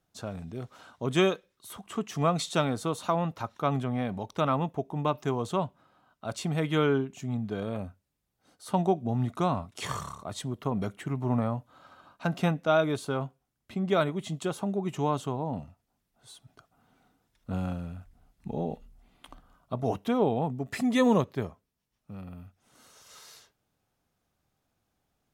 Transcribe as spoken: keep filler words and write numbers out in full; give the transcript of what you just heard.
사연인데요. 어제 속초 중앙시장에서 사온 닭강정에 먹다 남은 볶음밥 데워서 아침 해결 중인데 선곡 뭡니까? 캬, 아침부터 맥주를 부르네요. 한 캔 따야겠어요. 핑계 아니고 진짜 선곡이 좋아서 했습니다. 네, 뭐, 아, 뭐 어때요? 뭐 핑계면 어때요? 네.